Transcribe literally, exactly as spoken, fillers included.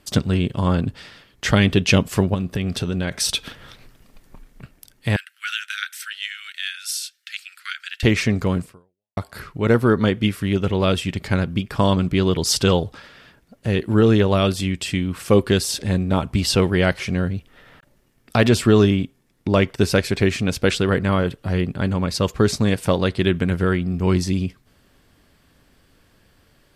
constantly on trying to jump from one thing to the next. And whether that for you is taking quiet meditation, going for a walk, whatever it might be for you that allows you to kind of be calm and be a little still, it really allows you to focus and not be so reactionary. I just really liked this exhortation, especially right now. I, I, I know myself personally, it felt like it had been a very noisy